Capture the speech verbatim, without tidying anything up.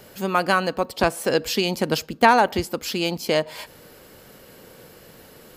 wymagany podczas przyjęcia do szpitala, czy jest to przyjęcie